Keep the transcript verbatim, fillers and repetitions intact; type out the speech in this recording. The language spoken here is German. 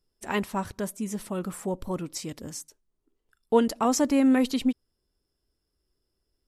einfach, dass diese Folge vorproduziert ist. Und außerdem möchte ich mich